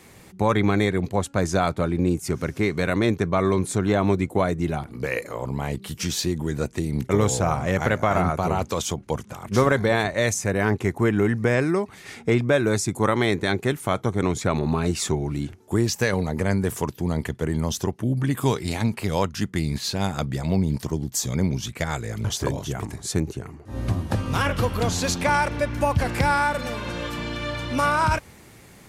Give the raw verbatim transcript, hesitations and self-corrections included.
può rimanere un po' spaesato all'inizio perché veramente ballonzoliamo di qua e di là. Beh, ormai chi ci segue da tempo lo sa, è preparato, ha imparato a sopportarci. Dovrebbe essere anche quello il bello, e il bello è sicuramente anche il fatto che non siamo mai soli. Questa è una grande fortuna anche per il nostro pubblico, e anche oggi, pensa, abbiamo un'introduzione musicale al nostro sentiamo, ospite. Sentiamo. Marco, grosse scarpe, poca carne. Mar-